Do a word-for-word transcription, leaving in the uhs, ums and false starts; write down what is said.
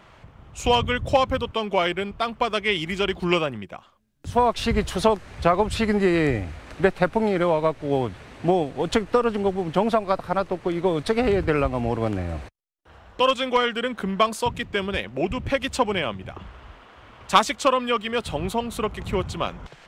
수확을 코앞에 뒀던 과일은 땅바닥에 이리저리 굴러다닙니다. 수확 시기 추석 작업 시기인데 왜 태풍이 이래 와갖고 뭐 어떻게 떨어진 거 보면 정상가 하나도 없고 이거 어떻게 해야 될란가 모르겠네요. 떨어진 과일들은 금방 썩기 때문에 모두 폐기 처분해야 합니다. 자식처럼 여기며 정성스럽게 키웠지만